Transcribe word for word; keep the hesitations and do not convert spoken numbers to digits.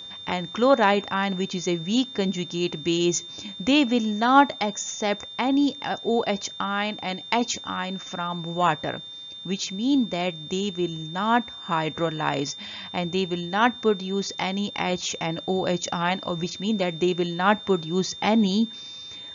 and chloride ion, which is a weak conjugate base, they will not accept any OH ion and H ion from water, which means that they will not hydrolyze and they will not produce any H and OH ion, or which means that they will not produce any